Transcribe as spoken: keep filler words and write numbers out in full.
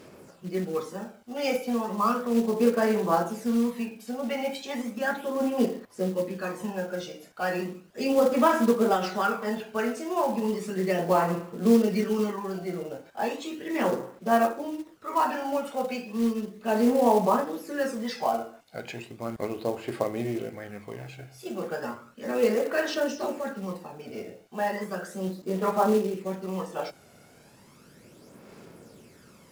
de bursă. Nu este normal că un copil care învață să nu, fi, să nu beneficieze de absolut nimic. Sunt copii care sunt năcăjeți, care îi motivați să ducă la școală pentru că părinții nu au de unde să le dea bani lună de lună, lună de lună. Aici îi primeau. Dar acum, probabil mulți copii care nu au bani nu se lăsă de școală. Acești bani ajutau și familiile mai nevoiașe? Sigur că da. Erau elevi care și ajutau foarte mult familiile. Mai ales dacă sunt dintr-o familie foarte mulți la școală.